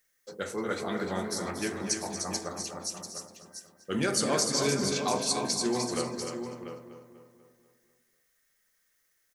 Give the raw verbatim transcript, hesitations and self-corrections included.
erfolgreich angewandt, sondern hier kommt es auch ganz ganz. Bei mir hat es so ausgesehen, dass ich Autoselektion oder, oder, oder